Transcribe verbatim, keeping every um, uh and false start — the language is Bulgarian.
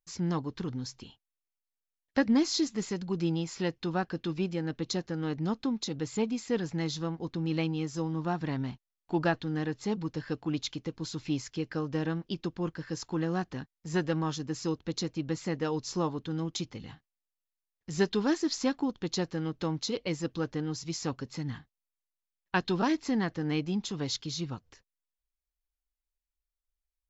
с много трудности. Та днес, шестдесет години след това, като видя напечатано едно томче беседи, се разнежвам от умиление за онова време, когато на ръце бутаха количките по Софийския калдъръм и топуркаха с колелата, за да може да се отпечати беседа от словото на учителя. Затова за всяко отпечатано томче е заплатено с висока цена. А това е цената на един човешки живот.